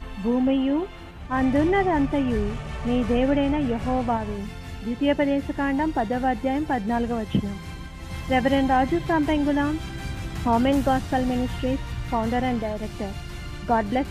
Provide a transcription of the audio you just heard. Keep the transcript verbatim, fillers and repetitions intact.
భూమియు అందున్నదంతయు నీ దేవుడైన యెహోవావే. ద్వితీయోపదేశకాండం పదవ అధ్యాయం పద్నాలుగవ వచనం. Reverend Raju సంపెంగుళం, Home and Gospel Ministries, founder and director. God bless.